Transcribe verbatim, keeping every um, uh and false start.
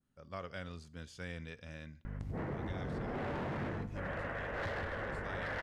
a lot of analysts have been saying it, and the guy was saying, he mentioned it, it's like